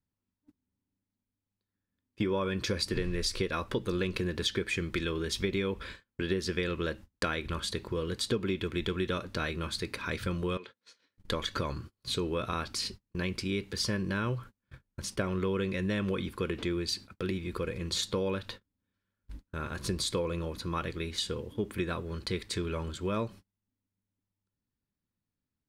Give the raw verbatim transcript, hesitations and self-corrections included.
If you are interested in this kit, I'll put the link in the description below this video, but it is available at Diagnostic World. It's w w w dot diagnostic dash world dot com. So we're at ninety-eight percent now. That's downloading, and then what you've got to do is, I believe you've got to install it. Uh, it's installing automatically, so hopefully that won't take too long as well.